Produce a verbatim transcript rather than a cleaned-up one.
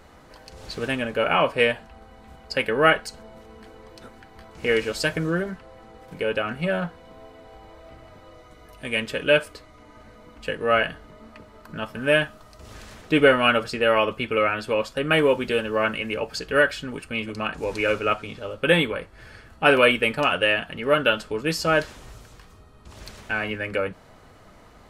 So we're then going to go out of here, take a right. Here is your second room. We go down here. Again, check left, check right. Nothing there. Do bear in mind, obviously, there are other people around as well, so they may well be doing the run in the opposite direction, which means we might well be overlapping each other. But anyway, either way, you then come out of there and you run down towards this side, and you then go in.